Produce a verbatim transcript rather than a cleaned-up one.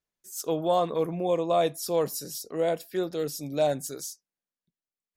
of one or more light sources, red filters and lenses.